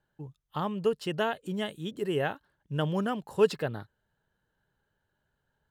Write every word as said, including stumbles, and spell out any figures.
ᱟᱢ ᱫᱚ ᱪᱮᱫᱟᱜ ᱤᱧᱟᱹᱜ ᱤᱡᱽ ᱨᱮᱭᱟᱜ ᱱᱚᱢᱩᱱᱟᱢ ᱠᱷᱚᱡ ᱠᱟᱱᱟ ?